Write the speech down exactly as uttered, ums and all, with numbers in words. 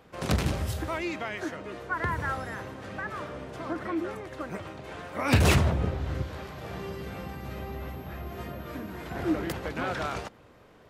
Ahí va eso. Disparad ahora. Vamos. Os conviene esconder. No viste nada.